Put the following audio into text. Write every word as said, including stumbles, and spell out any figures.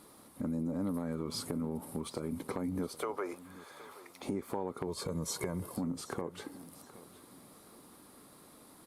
and then the inner layer of the skin will, will stay clean. There'll still be hair follicles in the skin when it's cooked.